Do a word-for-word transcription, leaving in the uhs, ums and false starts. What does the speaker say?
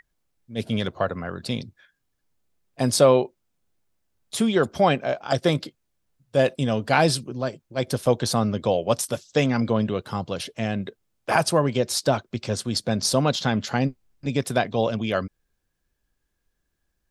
making it a part of my routine. And so to your point, I, I think that, you know, guys would like, like to focus on the goal. What's the thing I'm going to accomplish? And that's where we get stuck, because we spend so much time trying to get to that goal, and we are